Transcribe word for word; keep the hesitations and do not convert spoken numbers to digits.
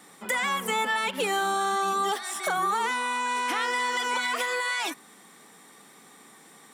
Dancing like you. Oh,